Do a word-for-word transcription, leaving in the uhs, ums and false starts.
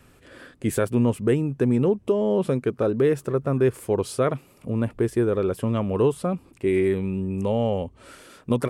Quizás de unos veinte minutos en que tal vez tratan de forzar una especie de relación amorosa que no, no tratan